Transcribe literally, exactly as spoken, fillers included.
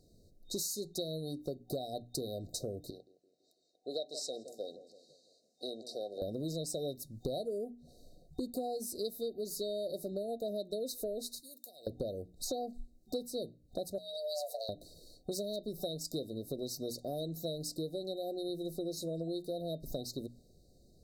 Just sit down and eat the goddamn turkey. We got the same thing in Canada. And the reason I say it's better, because if it was, uh, if America had theirs first, you'd call it better. So, that's it. That's my only reason for that. It was a happy Thanksgiving if you're listening to this on Thanksgiving, and I mean, even if you're listening on the weekend, happy Thanksgiving.